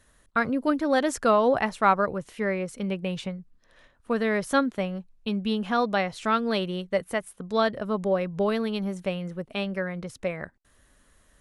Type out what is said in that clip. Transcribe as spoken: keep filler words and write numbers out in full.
"Aren't you going to let us go?" asked Robert with furious indignation. For there is something in being held by a strong lady that sets the blood of a boy boiling in his veins with anger and despair.